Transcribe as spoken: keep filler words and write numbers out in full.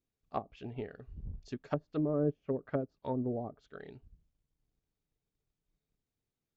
option here to customize shortcuts on the lock screen.